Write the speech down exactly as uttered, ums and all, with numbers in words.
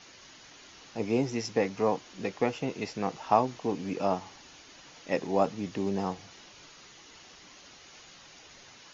Against this backdrop, the question is not how good we are at what we do now.